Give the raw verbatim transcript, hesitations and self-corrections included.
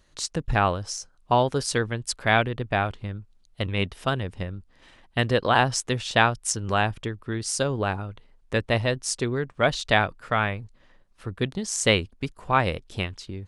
reached the palace, all the servants crowded about him and made fun of him, and at last their shouts and laughter grew so loud that the head steward rushed out crying, "For goodness' sake, be quiet, can't you?"